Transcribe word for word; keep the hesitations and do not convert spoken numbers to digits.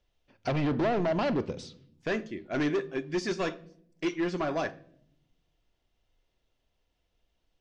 I mean, you're blowing my mind with this. Thank you. I mean, th this is like eight years of my life.